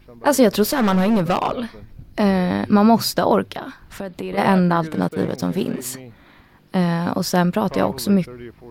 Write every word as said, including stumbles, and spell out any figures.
Alltså jag tror så här, man har ingen val. Uh, man måste orka. För att det är det enda alternativet som finns. Uh, och sen pratar jag också mycket